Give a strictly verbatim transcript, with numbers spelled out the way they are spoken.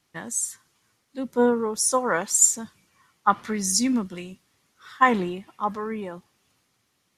Genus "Luperosaurus" are presumably highly arboreal.